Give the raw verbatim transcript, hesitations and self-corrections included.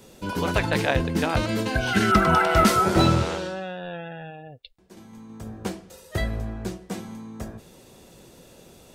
What attacked that guy at the gun?